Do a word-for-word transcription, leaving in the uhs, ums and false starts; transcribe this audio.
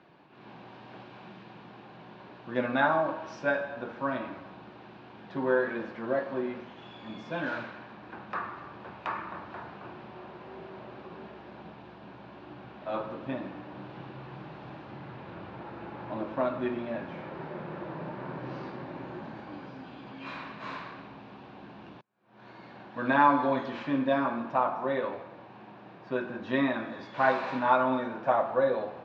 We're going to now set the frame to where it is directly in center. Of the pin on the front leading edge. We're now going to shin down the top rail so that the jamb is tight to not only the top rail